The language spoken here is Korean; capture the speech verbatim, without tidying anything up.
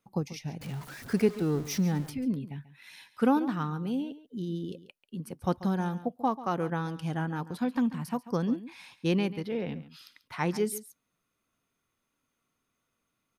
바꿔 주셔야 돼요. 그게 또 중요한 팁입니다. 그런 다음에 이 인제 버터랑 코코아 가루랑 계란하고 설탕 다 섞은 얘네들을 다이제스